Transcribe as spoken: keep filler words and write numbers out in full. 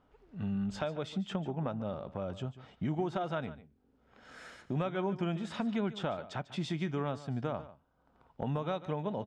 음, 사연과 신청곡을 만나봐야죠. 육오사사 님. 음악 앨범 들은 지 삼 개월 차 잡지식이 늘어났습니다. 엄마가 그런 건